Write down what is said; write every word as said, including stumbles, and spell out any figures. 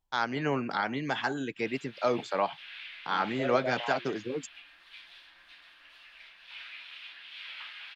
عاملينه عاملين محل كريتيف قوي بصراحه. عاملين الواجهه بتاعته ازاز.